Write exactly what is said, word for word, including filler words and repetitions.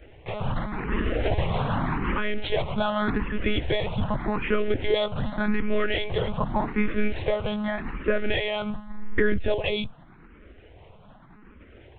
I am Jeff Mallard. This is the Fantasy Football Show with you every Sunday morning during football season starting at seven a m here until eight.